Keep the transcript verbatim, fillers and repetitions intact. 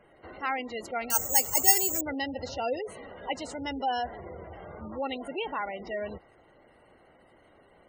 Power Rangers growing up. Like, I don't even remember the shows. I just remember wanting to be a Power Ranger. And